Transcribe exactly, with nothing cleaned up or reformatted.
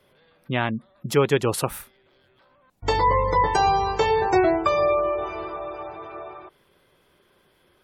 ഞാൻ ജോജോ ജോസഫ്.